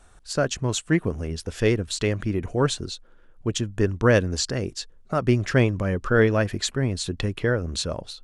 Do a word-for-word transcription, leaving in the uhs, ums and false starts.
Such most frequently is the fate of stampeded horses, which have been bred in the States, not being trained by a prairie life experience to take care of themselves.